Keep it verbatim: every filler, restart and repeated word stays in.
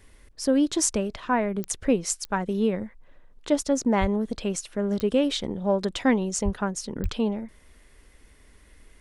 So each estate hired its priests by the year, just as men with a taste for litigation hold attorneys in constant retainer.